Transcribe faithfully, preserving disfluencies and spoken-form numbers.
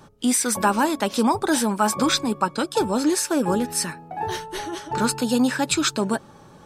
и создавая таким образом воздушные потоки возле своего лица. Просто я не хочу, чтобы